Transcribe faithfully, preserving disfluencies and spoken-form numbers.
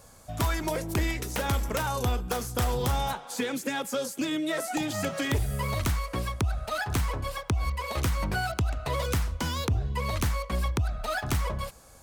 Какой мой ты забрала до стола. Всем снятся сны, мне снишься ты.